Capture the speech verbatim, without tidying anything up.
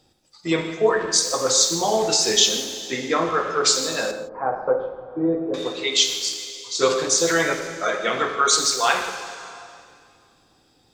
The importance of a small decision, the younger a person is, has such big implications. So if considering a, a younger person's life,